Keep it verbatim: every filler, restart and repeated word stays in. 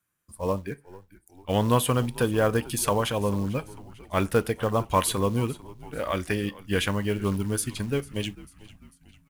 falan diye. Ondan sonra bir yerdeki savaş alanında Alita tekrardan parçalanıyordu. Alita'yı yaşama geri döndürmesi için de mecbur